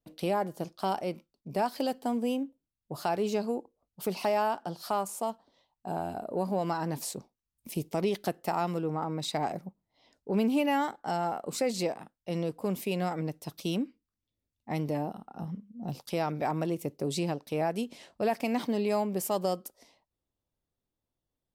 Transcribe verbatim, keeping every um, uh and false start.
قيادة القائد داخل التنظيم وخارجه، وفي الحياة الخاصة وهو مع نفسه في طريقة تعامله مع مشاعره. ومن هنا أشجع أنه يكون في نوع من التقييم عند القيام بعملية التوجيه القيادي، ولكن نحن اليوم بصدد